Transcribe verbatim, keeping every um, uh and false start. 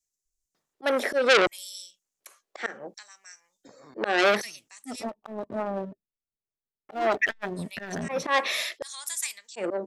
มันคืออยู่ในถังกะละมังไม้เคยเห็นปะที่เออๆๆเออๆอาๆใช่ๆแล้วเขาจะใส่น้ำแข็งลง